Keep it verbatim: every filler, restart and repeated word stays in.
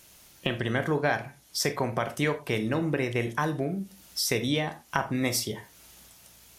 En primer lugar, se compartió que el nombre del álbum sería Amnesia.